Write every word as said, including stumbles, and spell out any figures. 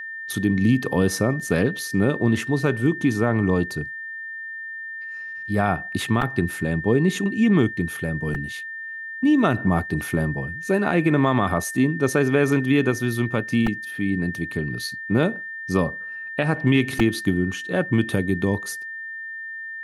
zu dem Lied äußern selbst, ne? Und ich muss halt wirklich sagen, Leute, ja, ich mag den Flamboy nicht und ihr mögt den Flamboy nicht. Niemand mag den Flamboy. Seine eigene Mama hasst ihn. Das heißt, wer sind wir, dass wir Sympathie für ihn entwickeln müssen, ne? So, er hat mir Krebs gewünscht, er hat Mütter gedoxt.